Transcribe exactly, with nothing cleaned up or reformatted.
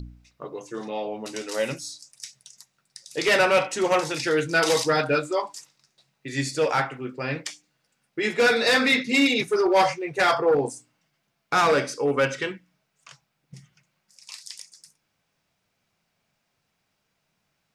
I'll go through them all when we're doing the randoms. Again, I'm not two hundred percent sure. Isn't that what Brad does, though? Is he still actively playing? We've got an M V P for the Washington Capitals, Alex Ovechkin.